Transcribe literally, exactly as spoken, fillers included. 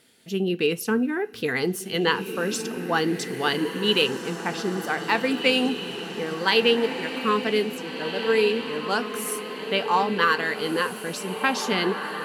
judging you based on your appearance in that first one-to-one meeting. Impressions are everything. Your lighting, your confidence, your delivery, your looks, they all matter in that first impression.